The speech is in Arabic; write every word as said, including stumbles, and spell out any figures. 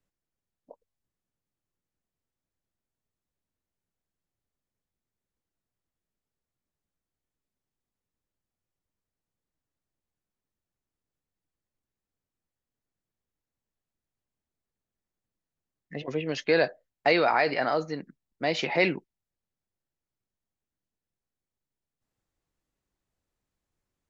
ماشي، مفيش مشكله. ايوه عادي، انا قصدي ماشي حلو.